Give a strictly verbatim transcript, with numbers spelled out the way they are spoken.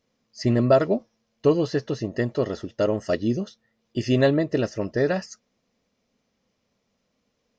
Sin embargo, todos estos intentos resultaron fallidos y finalmente las fronteras